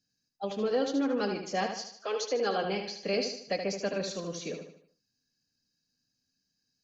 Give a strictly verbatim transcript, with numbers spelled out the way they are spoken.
Els models normalitzats consten a l'annex tres d'aquesta resolució.